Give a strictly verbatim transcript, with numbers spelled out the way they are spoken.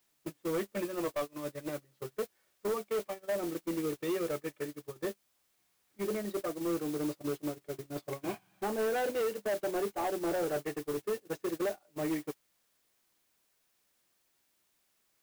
So wait பண்ணி தான் நம்ம பார்க்கணும் அது என்ன அப்படின்னு சொல்லிட்டு. ஸோ ஓகே ஃபைனலாக நம்மளுக்கு இன்னைக்கு ஒரு பெரிய ஒரு அப்டேட் கிடைக்க போகுது. இது நினைச்சு பார்க்கும்போது ரொம்ப ரொம்ப சந்தோஷமா இருக்கு அப்படின்னு தான் சொல்லணும். நம்ம எல்லாருமே எதிர்பார்த்த மாதிரி தாறுமாற ஒரு அப்டேட் கொடுத்து ரசிகர்களை மகிழ்விக்க